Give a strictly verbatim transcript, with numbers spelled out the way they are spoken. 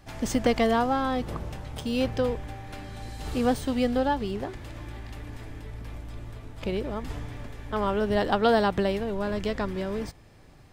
Que si te quedabas quieto, ibas subiendo la vida. Querido, vamos. Vamos, hablo de la, hablo de la Play dos, igual aquí ha cambiado eso.